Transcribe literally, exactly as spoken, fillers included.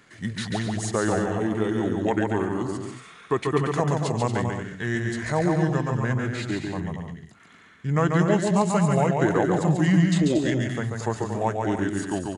each Wednesday or payday or whatever it is, but you're going to come into money, and how are you going to manage that money? You know, there was nothing like that. I wasn't being taught anything fucking like that at school.